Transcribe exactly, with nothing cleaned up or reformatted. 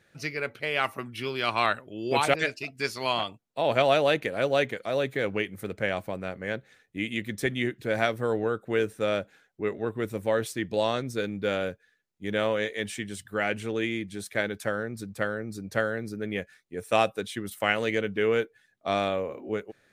to get a payoff from Julia Hart. Why Which did I, it take this long? Oh, hell, I like it. I like it. I like uh, waiting for the payoff on that, man. You, you continue to have her work with uh, work with the Varsity Blondes, and uh, you know, and, and she just gradually just kind of turns and turns and turns, and then you you thought that she was finally going to do it uh, when,